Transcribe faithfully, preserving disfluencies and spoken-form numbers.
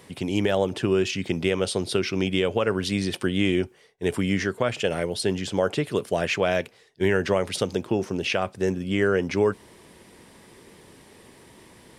You can email them to us. You can D M us on social media, whatever's easiest for you. And if we use your question, I will send you some Articulate Fly swag. And we're drawing for something cool from the shop at the end of the year. And George,